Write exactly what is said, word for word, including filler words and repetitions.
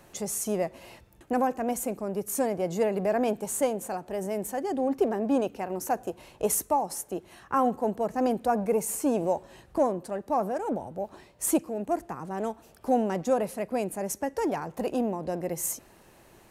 successive. Una volta messi in condizione di agire liberamente senza la presenza di adulti, i bambini che erano stati esposti a un comportamento aggressivo contro il povero Bobo si comportavano con maggiore frequenza rispetto agli altri in modo aggressivo.